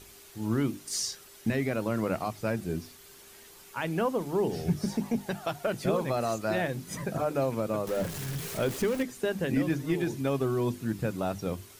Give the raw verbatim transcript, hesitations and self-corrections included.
Roots. Now you got to learn what an offsides is. I know the rules. I don't know about all that. I don't know about all that. Uh, to an extent, I know you just the rules. You just know the rules through Ted Lasso.